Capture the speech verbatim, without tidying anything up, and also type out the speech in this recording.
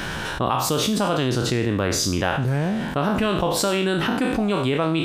어, 앞서 심사 과정에서 제외된 바 있습니다. 네. 어, 한편 법사위는 학교폭력 예방 및